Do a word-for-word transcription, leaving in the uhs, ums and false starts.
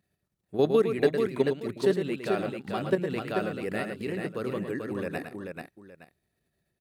ஒவ்வொரு இடத்திற்கும் உச்சநிலை காலம், மந்தநிலை காலம் என இரண்டு பருவங்கள் உள்ளன.